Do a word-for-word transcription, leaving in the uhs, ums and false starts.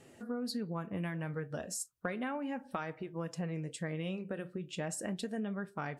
rows we want in our numbered list. Right now we have five people attending the training, but if we just enter the number five